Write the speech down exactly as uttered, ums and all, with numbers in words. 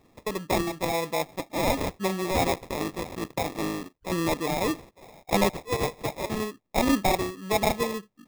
would have been available for air when you were at a transition point in, in midlife. And if, if anybody, whatever